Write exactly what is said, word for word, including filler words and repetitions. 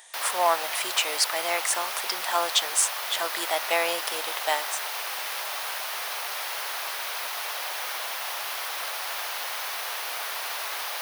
form and features by their exalted intelligence shall be that variegated vast.